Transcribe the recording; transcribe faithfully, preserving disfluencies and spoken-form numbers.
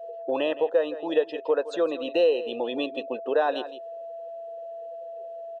Un'epoca in cui la circolazione di idee e di movimenti culturali